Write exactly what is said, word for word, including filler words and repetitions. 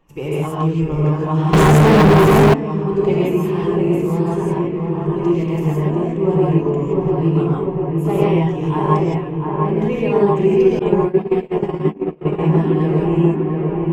Spirit of you, untuk edisi hari Selasa tujuh Desember dua ribu dua puluh lima. Saya Yati Arya, Menteri Dalam Negeri Republik Indonesia.